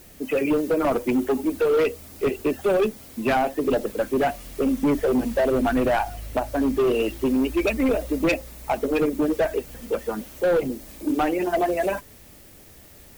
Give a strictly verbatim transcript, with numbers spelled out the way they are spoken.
ese viento norte y un poquito de este sol ya hace que la temperatura empiece a aumentar de manera bastante significativa, así que a tener en cuenta esta situación. Hoy y mañana a la mañana